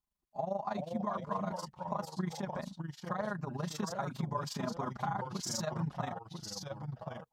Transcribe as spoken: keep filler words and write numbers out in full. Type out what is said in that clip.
All I Q Bar products plus free shipping. Try our delicious I Q Bar sampler pack with seven plant.